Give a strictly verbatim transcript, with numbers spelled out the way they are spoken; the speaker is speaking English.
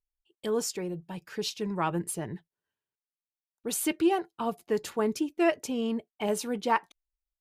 illustrated by Christian Robinson. Recipient of the twenty thirteen Ezra Jack